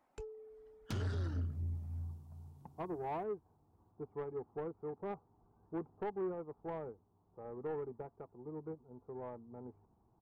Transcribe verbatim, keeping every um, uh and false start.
Otherwise, this radial flow filter would probably overflow. So we'd already backed up a little bit until I managed